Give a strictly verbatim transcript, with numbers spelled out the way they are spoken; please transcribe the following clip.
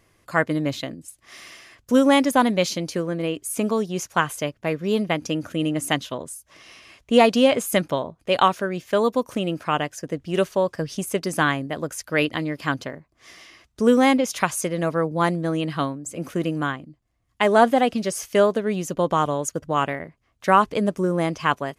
carbon emissions. Blueland is on a mission to eliminate single-use plastic by reinventing cleaning essentials. The idea is simple. They offer refillable cleaning products with a beautiful, cohesive design that looks great on your counter. Blueland is trusted in over one million homes, including mine. I love that I can just fill the reusable bottles with water, drop in the Blueland tablets,